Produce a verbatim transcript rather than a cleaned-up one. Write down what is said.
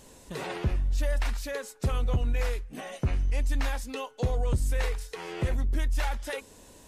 Chest to chest, tongue on neck. International oral sex. Every picture I take